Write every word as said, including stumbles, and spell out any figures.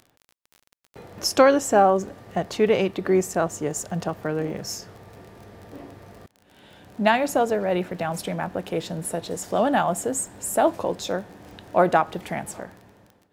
Store the cells at two to eight degrees Celsius until further use. Now your cells are ready for downstream applications such as flow analysis, cell culture, or adoptive transfer.